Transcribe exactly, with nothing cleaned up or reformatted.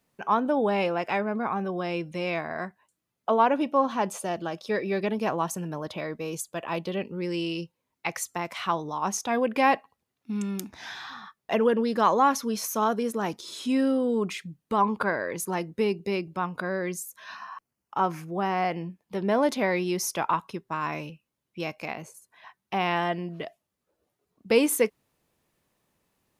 On the way, like, I remember on the way there, a lot of people had said, like, "You're you're gonna get lost in the military base," but I didn't really expect how lost I would get. Mm. And when we got lost, we saw these, like, huge bunkers, like, big, big bunkers of when the military used to occupy Vieques, and basic